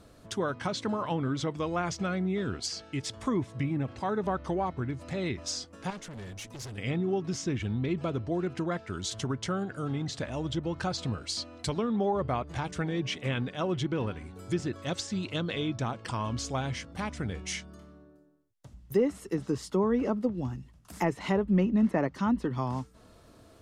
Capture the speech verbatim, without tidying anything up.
To our customer owners over the last nine years, it's proof being a part of our cooperative pays. Patronage is an annual decision made by the Board of Directors to return earnings to eligible customers. To learn more about patronage and eligibility, visit fcma.com slash patronage. This is the story of the one. As head of maintenance at a concert hall,